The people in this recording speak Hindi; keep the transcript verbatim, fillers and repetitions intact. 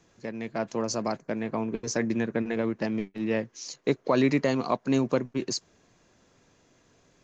करने का, थोड़ा सा बात करने का, उनके साथ डिनर करने का भी टाइम मिल जाए, एक क्वालिटी टाइम अपने ऊपर भी